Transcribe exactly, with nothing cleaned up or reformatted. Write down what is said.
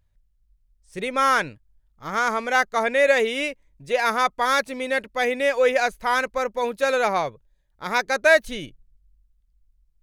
श्रीमान, अहाँ हमरा कहने रही जे अहाँ पाँच मिनट पहिने ओहि स्थान पर पहुँचल रहब। अहाँ कतय छी?